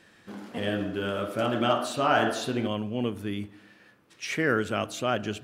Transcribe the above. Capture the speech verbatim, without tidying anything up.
and uh, found him outside sitting on one of the chairs outside just